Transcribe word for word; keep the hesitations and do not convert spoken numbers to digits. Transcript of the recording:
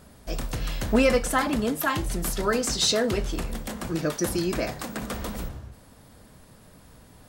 We have exciting insights and stories to share with you. We hope to see you there.